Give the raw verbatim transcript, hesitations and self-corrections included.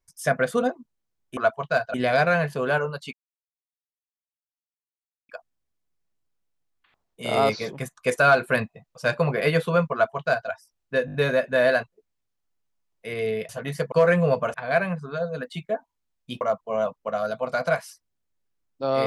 se apresuran y por la puerta de atrás, y le agarran el celular a una chica Ah, eh, que, su- que, que estaba al frente. O sea, es como que ellos suben por la puerta de atrás, de, de, de, de adelante. Eh, salirse, corren como para agarran el celular de la chica y por, la- por, la- por la puerta de atrás. ah,